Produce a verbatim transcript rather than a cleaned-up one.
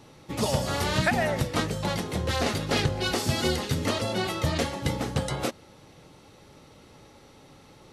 Hey!